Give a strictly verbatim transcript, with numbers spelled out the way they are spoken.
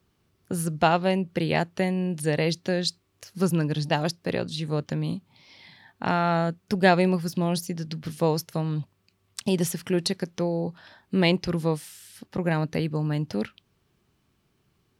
забавен, приятен, зареждащ, възнаграждаващ период в живота ми. А, тогава имах възможности да доброволствам и да се включа като ментор в програмата Able Mentor.